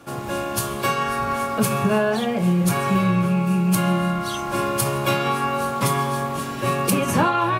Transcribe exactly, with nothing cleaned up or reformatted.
of pieties. It's hard